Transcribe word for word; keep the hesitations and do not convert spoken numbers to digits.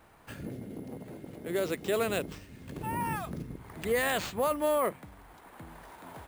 You guys are killing it. Yes, one more.